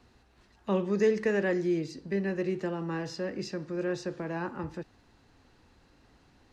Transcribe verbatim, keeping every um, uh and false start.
El budell quedarà llis, ben adherit a la massa i se'n podrà separar amb facilitat.